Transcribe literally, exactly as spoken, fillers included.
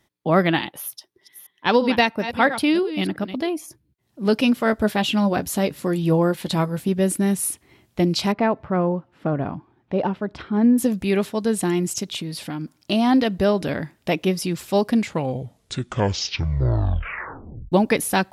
organized. I will be back with part two in a couple days. Looking for a professional website for your photography business? Then check out ProPhoto. They offer tons of beautiful designs to choose from and a builder that gives you full control to customize. Won't get stuck